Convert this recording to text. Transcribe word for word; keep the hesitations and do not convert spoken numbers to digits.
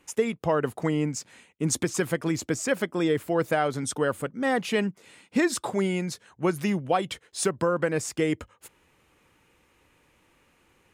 state part of Queens, in specifically, specifically a four thousand square foot mansion. His Queens was the white suburban escape